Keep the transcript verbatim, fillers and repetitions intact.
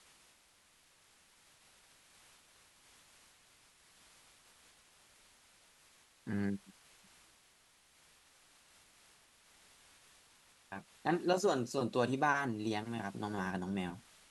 อืมครับงั้นแล้วส่วนส่วนตัวที่บ้านเลี้ยงไหมครับน้องหมากับน้องแมว